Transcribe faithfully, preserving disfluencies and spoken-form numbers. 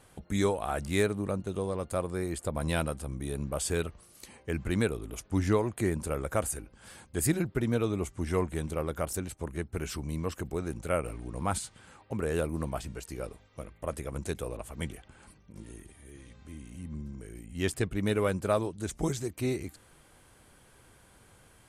Pío ayer durante toda la tarde, esta mañana también va a ser el primero de los Pujol que entra en la cárcel. Decir el primero de los Pujol que entra en la cárcel es porque presumimos que puede entrar alguno más. Hombre, hay alguno más investigado. Bueno, prácticamente toda la familia. Y, y, y este primero ha entrado después de que